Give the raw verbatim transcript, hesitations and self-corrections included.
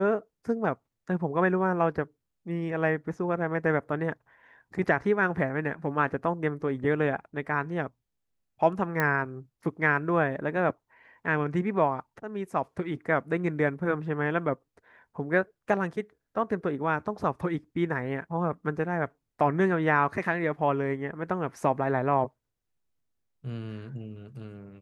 เออซึ่งแบบแต่ผมก็ไม่รู้ว่าเราจะมีอะไรไปสู้กันได้ไหมแต่แบบตอนเนี้ยคือจากที่วางแผนไว้เนี่ยผมอาจจะต้องเตรียมตัวอีกเยอะเลยอะในการที่แบบพร้อมทำงานฝึกงานด้วยแล้วก็แบบอ่าเหมือนที่พี่บอกอะถ้ามีสอบโทอีกกับได้เงินเดือนเพิ่มใช่ไหมแล้วแบบผมก็กำลังคิดต้องเตรียมตัวอีกว่าต้องสอบโทอีกปีไหนอ่ะเพราะแบบมันจะได้แบบต่อเนื่องยาวๆแค่ครั้งเดียวพอเลยเงี้ยไม่ต้องแบบสอบหลายๆรอบอืมอืมอืม